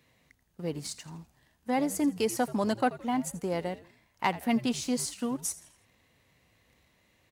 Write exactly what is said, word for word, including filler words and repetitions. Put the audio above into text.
very strong. Whereas in case of monocot plants, there are adventitious roots